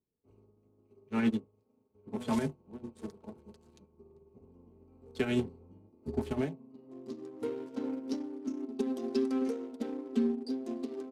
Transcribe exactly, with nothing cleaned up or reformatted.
Jérémy, vous confirmez? Thierry, vous confirmez?